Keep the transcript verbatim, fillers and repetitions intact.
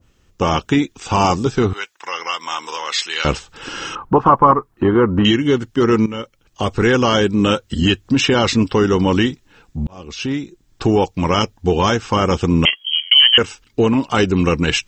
Baki fazla söhbet programmamyza başlaýar. Bu sapar eger bir gezip görünne aprel aýynda yetmiş ýaşyny toýlamaly Bagşy Tuwak Murat Bugay Farasyny onuň aýdymlaryny eşitdik.